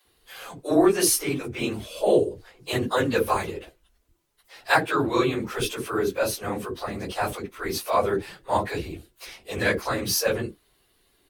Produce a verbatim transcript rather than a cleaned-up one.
or the state of being whole and undivided. Actor William Christopher is best known for playing the Catholic priest Father Mulcahy in the acclaimed seven,